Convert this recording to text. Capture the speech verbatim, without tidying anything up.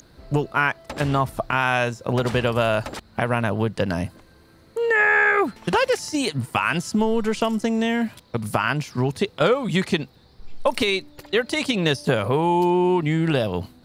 will act enough as a little bit of a... I ran out of wood, didn't I? No! Did I just see advanced mode or something there? Advanced rotate. Oh, you can... Okay, they're taking this to a whole new level.